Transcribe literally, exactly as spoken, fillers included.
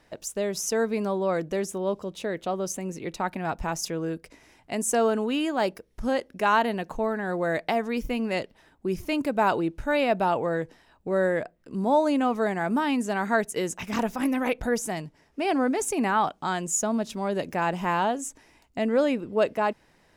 There's serving the Lord. There's the local church, all those things that you're talking about, Pastor Luke. And so when we like put God in a corner where everything that we think about, we pray about, we're, we're mulling over in our minds and our hearts is, I got to find the right person. Man, we're missing out on so much more that God has. And really what God